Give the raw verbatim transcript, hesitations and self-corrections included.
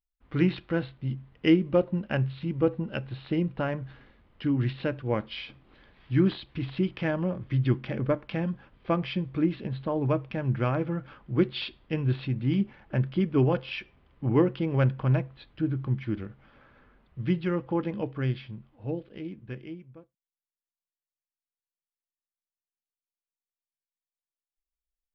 Please press the A button and C button at the same time to reset watch. Use P C camera video ca webcam function. Please install webcam driver which in the C D and keep the watch working when connected to the computer. Video recording operation. Hold A, the A button.